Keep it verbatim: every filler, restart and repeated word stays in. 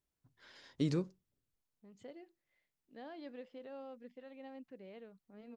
¿Y tú? ¿En serio? No, yo prefiero, prefiero alguien aventurero. A mí me